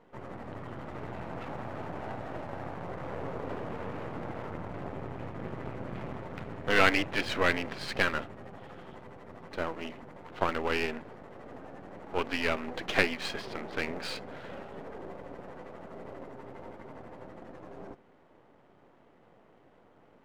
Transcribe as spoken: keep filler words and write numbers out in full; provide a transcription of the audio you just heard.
Maybe I need this where I need the scanner to help me find a way in. Or the um the cave system things.